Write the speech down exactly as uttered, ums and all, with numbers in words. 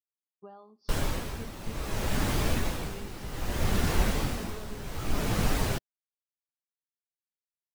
Well, so